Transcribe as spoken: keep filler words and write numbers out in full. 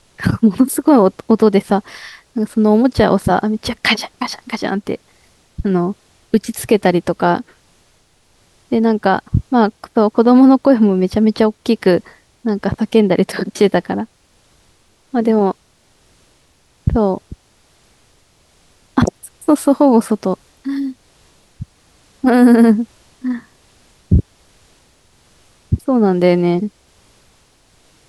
ものすごい音音でさ、なんかそのおもちゃをさ、めっちゃガシャンガシャンガシャンって、あの、打ちつけたりとか、で、なんか、まあ、そう子供の声もめちゃめちゃ大きく、なんか叫んだりとかしてたから。まあでも、そう、あ、そうそう、ほぼ外。うんそうなんだよね。